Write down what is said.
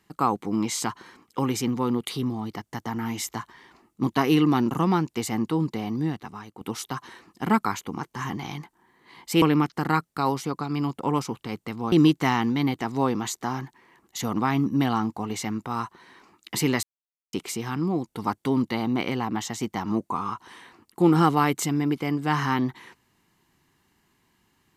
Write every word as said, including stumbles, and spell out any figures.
Kaupungissa olisin voinut himoita tätä naista, mutta ilman romanttisen tunteen myötävaikutusta, rakastumatta häneen. Siitä olimatta rakkaus, joka minut olosuhteitten voi, ei mitään menetä voimastaan. Se on vain melankolisempaa, sillä siksihan muuttuvat tunteemme elämässä sitä mukaan, kun havaitsemme, miten vähän